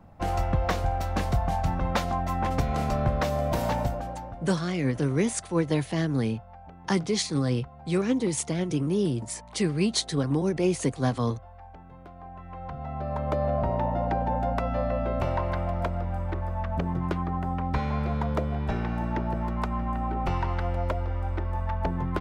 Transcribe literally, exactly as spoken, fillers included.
the higher the risk for their family. Additionally, your understanding needs to reach to a more basic level.